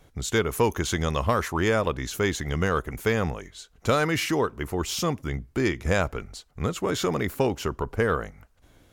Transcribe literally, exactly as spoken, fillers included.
instead of focusing on the harsh realities facing American families. Time is short before something big happens, and that's why so many folks are preparing.